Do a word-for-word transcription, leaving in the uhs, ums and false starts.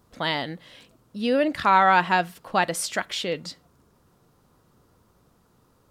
plan. You and Kara have quite a structured